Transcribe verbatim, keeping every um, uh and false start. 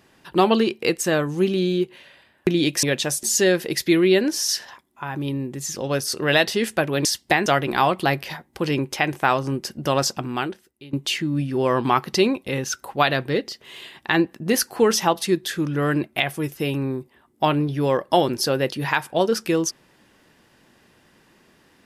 Normally, it's a really, really expensive experience. I mean, this is always relative, but when you spend starting out, like putting ten thousand dollars a month into your marketing is quite a bit. And this course helps you to learn everything on your own so that you have all the skills